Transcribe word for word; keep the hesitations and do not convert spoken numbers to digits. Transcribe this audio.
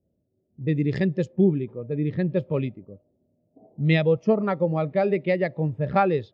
de dirigentes públicos, de dirigentes políticos. Me abochorna como alcalde que haya concejales